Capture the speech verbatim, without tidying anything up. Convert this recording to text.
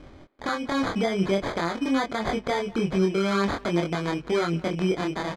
Santas dan Jetstar mengatasi tujuh belas penerbangan pulang pergi antara